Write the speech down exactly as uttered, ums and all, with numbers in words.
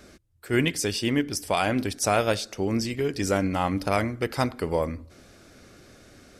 König Sechemib ist vor allem durch zahlreiche Tonsiegel, die seinen Namen tragen, bekannt geworden.